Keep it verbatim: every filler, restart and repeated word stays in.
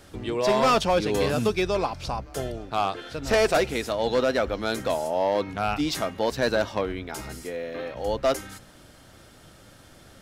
要咯。剩翻個賽程其實都幾多垃圾波嚇。車仔其實我覺得又咁樣講，呢場波車仔去硬嘅，我覺得